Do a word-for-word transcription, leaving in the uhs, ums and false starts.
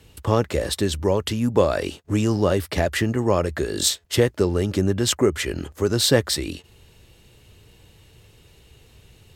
Podcast is brought to you by Real Life Captioned Eroticas. Check the link in the description for the sexy,